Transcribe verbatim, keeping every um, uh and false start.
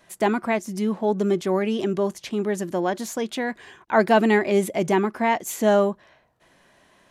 Democrats do hold the majority in both chambers of the legislature. Our governor is a Democrat, so